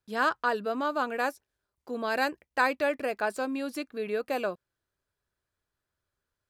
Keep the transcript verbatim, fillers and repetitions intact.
ह्या आल्बमा वांगडाच कुमारान title ट्रॅकाचो music video केलो.